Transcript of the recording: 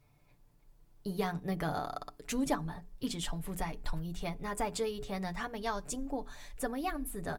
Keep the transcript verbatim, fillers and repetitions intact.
一样，那个主角们一直重复在同一天。那在这一天呢，他们要经过怎么样子的